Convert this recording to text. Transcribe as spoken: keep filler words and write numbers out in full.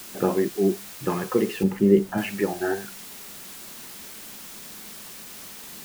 apparu au dans la collection privée Ashburnham.